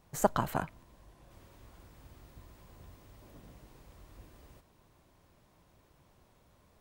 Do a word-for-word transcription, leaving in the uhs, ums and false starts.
الثقافة.